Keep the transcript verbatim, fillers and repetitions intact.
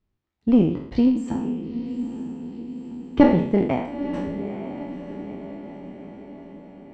Livsprisa. Kapitel ett.